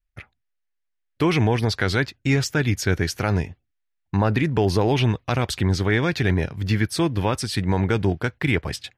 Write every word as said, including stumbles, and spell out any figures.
То же можно сказать и о столице этой страны. Мадрид был заложен арабскими завоевателями в девятьсот двадцать седьмом году как крепость,